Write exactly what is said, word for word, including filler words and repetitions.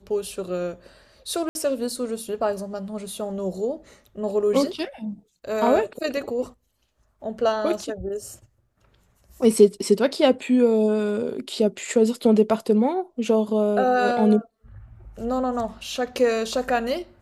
pose sur, euh, sur le service où je suis. Par exemple, maintenant, je suis en neuro, neurologie. Ok. Ah Euh, ouais? je fais des cours en plein Ok. service. Et c'est c'est toi qui as pu euh, qui a pu choisir ton département, genre euh, en Euh, non, non, non. Chaque, euh, chaque année.